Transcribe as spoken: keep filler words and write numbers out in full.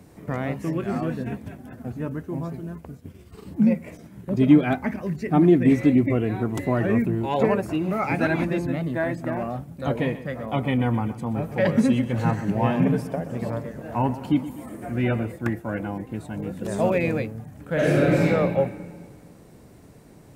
Try. So what do you do then? Does he have ritual monster now? Nick. Did you? I got legit. How many of these did you put in here before I go through? All I want to see. Bro, is that everything that you guys got? No, okay. Okay, never mind. It's only okay. four, so you can have one. I'm gonna start. I'll keep the other three for right now in case I need this. Oh wait, wait, wait. Chris, oh.